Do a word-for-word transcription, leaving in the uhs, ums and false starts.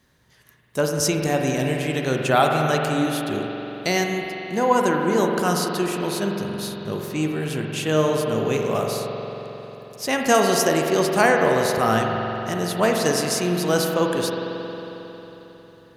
Doesn't seem to have the energy to go jogging like he used to. And no other real constitutional symptoms. No fevers or chills, no weight loss. Sam tells us that he feels tired all this time, and his wife says he seems less focused.